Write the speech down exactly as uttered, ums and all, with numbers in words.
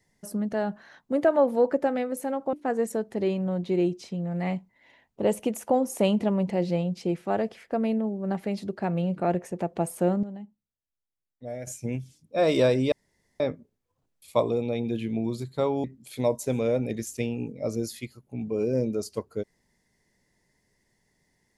muita, muita muvuca também você não consegue fazer seu treino direitinho, né? Parece que desconcentra muita gente. E fora que fica meio no- na frente do caminho, que a hora que você tá passando, né? É, sim. É, e aí, falando ainda de música, o final de semana eles têm, às vezes fica com bandas tocando.